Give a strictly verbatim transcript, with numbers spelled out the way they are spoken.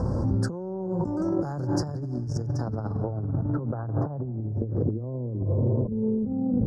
تو برتری ز توهم، تو برتری ز خیال.